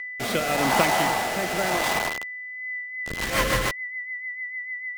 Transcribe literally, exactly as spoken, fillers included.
Sir Adam, thank you. Thank you very much.